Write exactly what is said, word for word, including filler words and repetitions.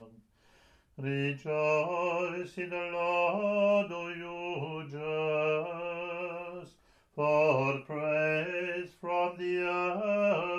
Rejoice in the Lord, O you just, for praise from the earth